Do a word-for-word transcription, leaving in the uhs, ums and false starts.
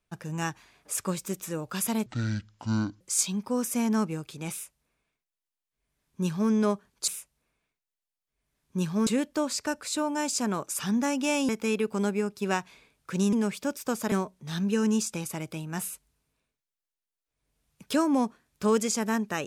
膜が少しずつ侵されていく進行性の病気です。日本の日本中等視覚障害者の三大原因とされているこの病気は国の一つとされる難病に指定されています。今日も当事者団体